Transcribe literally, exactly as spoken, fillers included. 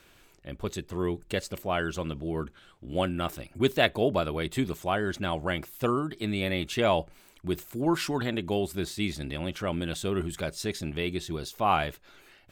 and puts it through, gets the Flyers on the board, one nothing. With that goal, by the way, too, the Flyers now rank third in the N H L with four shorthanded goals this season. They only trail Minnesota, who's got six, and Vegas, who has five.